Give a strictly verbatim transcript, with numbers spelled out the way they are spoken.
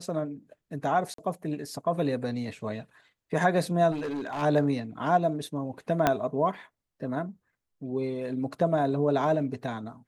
مثلا انت عارف ثقافه الثقافه اليابانيه شويه، في حاجه اسمها ال- عالميا عالم اسمه مجتمع الارواح، تمام، والمجتمع اللي هو العالم بتاعنا.